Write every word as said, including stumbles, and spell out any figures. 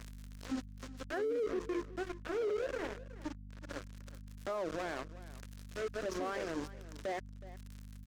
Oh wow. The lion back